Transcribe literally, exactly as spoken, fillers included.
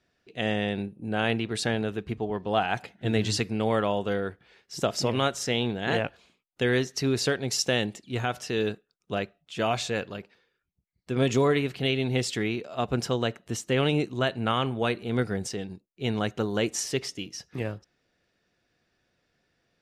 and ninety percent of the people were black, and they just ignored all their stuff. So yeah. I'm not saying that. Yeah. There is, to a certain extent, you have to, like Josh said, like the majority of Canadian history up until like this, they only let non-white immigrants in, in like the late sixties. Yeah.